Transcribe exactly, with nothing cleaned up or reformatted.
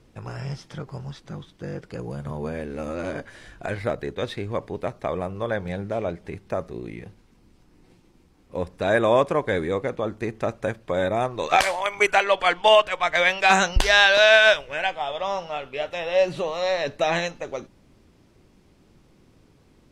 Maestro, ¿cómo está usted? Qué bueno verlo. Eh. Al ratito ese hijo de puta está hablándole mierda al artista tuyo. O está el otro que vio que tu artista está esperando. Dale, vamos a invitarlo para el bote para que venga a janguear. Eh. Mira, cabrón, olvídate de eso. Eh. Esta gente... Cual...